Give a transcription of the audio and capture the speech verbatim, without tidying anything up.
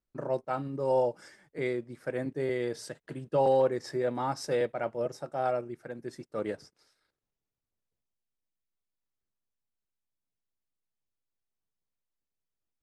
rotando eh, diferentes escritores y demás eh, para poder sacar diferentes historias.